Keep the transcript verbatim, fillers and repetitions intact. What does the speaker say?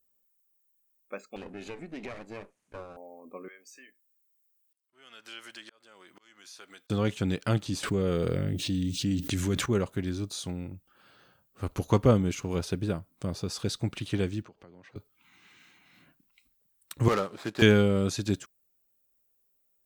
Parce qu'on a déjà vu des gardiens dans, dans le M C U. Oui, on a déjà vu des gardiens, oui. Oui, mais ça m'étonnerait qu'il y en ait un qui soit euh, qui, qui, qui voit tout alors que les autres sont... Enfin, pourquoi pas, mais je trouverais ça bizarre. Enfin, ça serait se compliquer la vie pour pas grand-chose. Voilà, c'était, euh, c'était tout.